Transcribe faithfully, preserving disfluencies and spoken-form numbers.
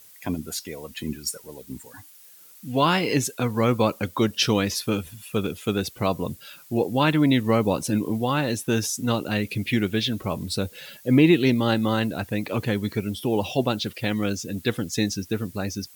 kind of the scale of changes that we're looking for. Why is a robot a good choice for for the, for this problem? Why do we need robots, and why is this not a computer vision problem? So immediately in my mind, I think, okay, we could install a whole bunch of cameras and different sensors, different places,